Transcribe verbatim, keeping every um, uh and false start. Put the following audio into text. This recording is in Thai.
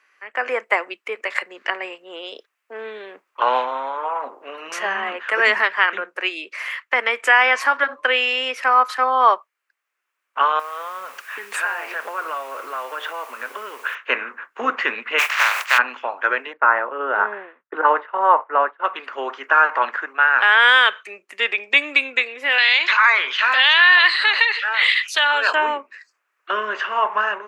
ก็เรียนแต่วิทย์เรียนแต่คณิตอะไรอย่างงี้ อืม อ๋อ อืใช่ ม ก็เฮ้ย เลยห่าง ๆ ดนตรี แต่ในใจอะชอบดนตรี ชอบ ๆ อ๋อ เป็นใชส่ าย ๆ เพราะว่าเรา เราก็ชอบเหมือนกัน เออ เห็นพูดถึงเพลง ห่างกัน ของ 25 Hours อือะ ม เราชอบ เราชอบ intro กีตาร์ตอนขึ้นมาก อา ใช่ไหม? ใช่ ๆ อา ๆ ๆ ๆ ชคือแบบ อุ๊ย บ ๆ เออ ชอบมาก รู้